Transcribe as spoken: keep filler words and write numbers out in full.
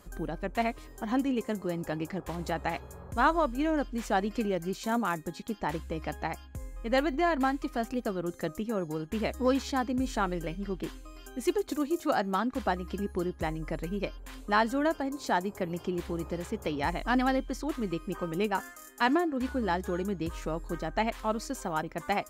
पूरा करता है और हल्दी लेकर गोयनका के घर पहुंच जाता है। वहाँ वो अभीरा और अपनी शादी के लिए अगली शाम आठ बजे की तारीख तय करता है। इधर विद्या अरमान के फैसले का विरोध करती है और बोलती है वो इस शादी में शामिल नहीं होगी। इसी बीच रूही जो अरमान को पाने के लिए पूरी प्लानिंग कर रही है। लाल जोड़ा पहन शादी करने के लिए पूरी तरह से तैयार है। आने वाले एपिसोड में देखने को मिलेगा अरमान रूही को लाल जोड़े में देख शौक हो जाता है और उससे सवाल करता है